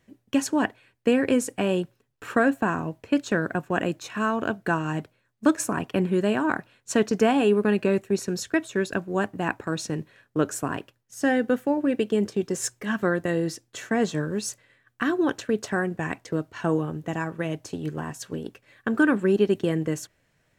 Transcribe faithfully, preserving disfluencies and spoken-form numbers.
Guess what? There is a profile picture of what a child of God looks like and who they are. So today we're going to go through some scriptures of what that person looks like. So before we begin to discover those treasures, I want to return back to a poem that I read to you last week. I'm going to read it again this week.